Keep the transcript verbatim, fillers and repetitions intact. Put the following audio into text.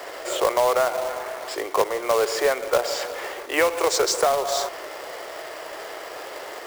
Sonora cinco mil novecientos y otros estados.